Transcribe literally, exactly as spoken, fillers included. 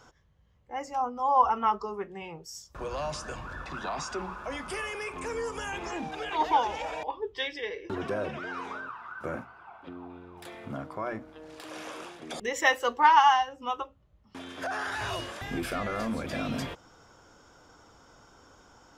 Guys, y'all know I'm not good with names. We lost them. You lost them? Are you kidding me? Come here, American! Oh, J J. We're dead. But not quite. They said surprise, mother. We found our own way down there.